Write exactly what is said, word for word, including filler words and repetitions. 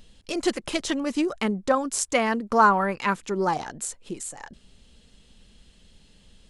"Into the kitchen with you, and don't stand glowering after lads," he said.